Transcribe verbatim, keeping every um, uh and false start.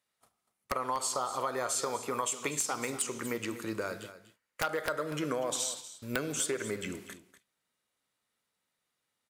para a nossa avaliação aqui, o nosso pensamento sobre mediocridade. Cabe a cada um de nós não ser medíocre.